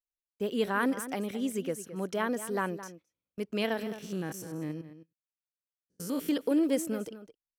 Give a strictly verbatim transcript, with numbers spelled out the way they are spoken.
Der Iran ist ein riesiges, modernes Land mit mehreren Klimazonen. So viel Unwissen und